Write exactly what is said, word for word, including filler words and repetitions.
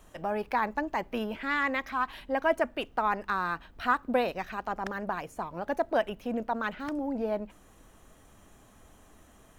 บริการตั้งแต่ตีห้านะคะแล้วก็จะปิดตอนอ่าพักเบรกอะค่ะตอนประมาณบ่ายสองแล้วก็จะเปิดอีกทีนึงประมาณห้าโมงเย็น